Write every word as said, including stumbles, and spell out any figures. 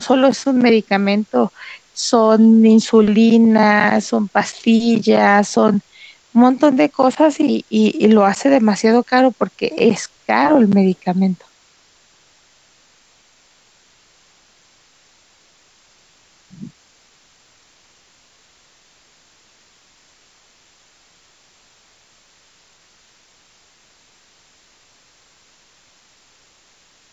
solo es un medicamento, son insulinas, son pastillas, son un montón de cosas y, y, y lo hace demasiado caro porque es caro el medicamento.